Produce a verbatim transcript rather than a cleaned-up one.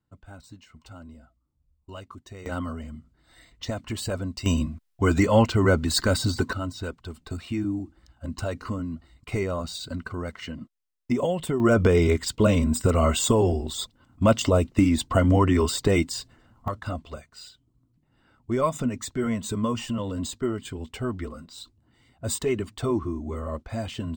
A passage from Tanya, Likutei Amarim, chapter seventeen, where the Alter Rebbe discusses the concept of Tohu and Tikkun, chaos and correction. The Alter Rebbe explains that our souls, much like these primordial states, are complex. We often experience emotional and spiritual turbulence, a state of tohu where our passions